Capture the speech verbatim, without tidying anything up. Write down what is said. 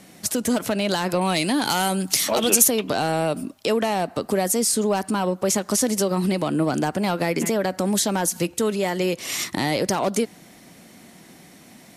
वस्तुतर्फ नै लागौँ होइन। अब जस्तै एउटा कुरा चाहिँ सुरुवातमा अब पैसा कसरी जोगाउने भन्नुभन्दा पनि अगाडि चाहिँ एउटा तमु समाज भिक्टोरियाले एउटा अध्ययन